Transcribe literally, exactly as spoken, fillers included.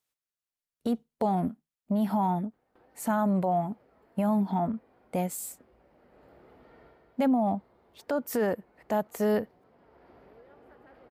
いっぽん、にほん、さんぼん、よんほんです。でも、ひとつ、ふたつ、